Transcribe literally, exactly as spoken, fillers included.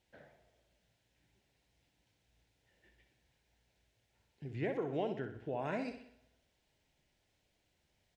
Have you ever wondered why?